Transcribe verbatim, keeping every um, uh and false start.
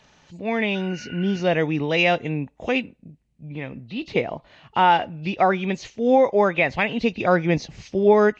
morning's newsletter, we lay out in quite, you know, detail uh, the arguments for or against. Why don't you take the arguments for